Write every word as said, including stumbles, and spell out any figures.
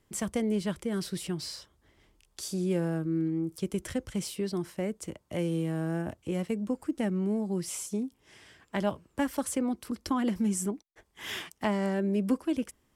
certaine légèreté et insouciance qui, euh, qui était très précieuse en fait, et, euh, et avec beaucoup d'amour aussi. Alors, pas forcément tout le temps à la maison, euh, mais beaucoup à l'extérieur.